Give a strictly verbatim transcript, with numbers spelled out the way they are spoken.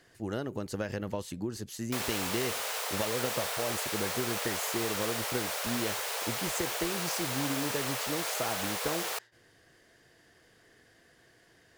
por ano, quando você vai renovar o seguro, você precisa entender o valor da tua pólice, cobertura do terceiro, o valor de franquia, o que você tem de seguro e muita gente não sabe. Então,